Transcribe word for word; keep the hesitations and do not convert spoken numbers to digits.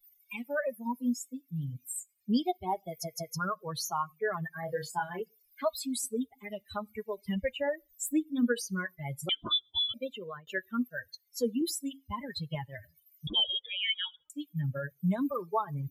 ever-evolving sleep needs. Need a bed that's warmer or softer on either side? Helps you sleep at a comfortable temperature? Sleep Number smart beds individualize your comfort, so you sleep better together. Sleep Number, number one in